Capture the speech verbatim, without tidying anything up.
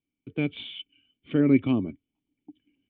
but that's fairly common.